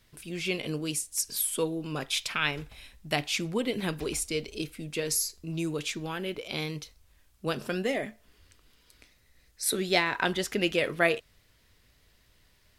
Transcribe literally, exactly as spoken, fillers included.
confusion and wastes so much time that you wouldn't have wasted if you just knew what you wanted and went from there. So yeah, I'm just going to get right.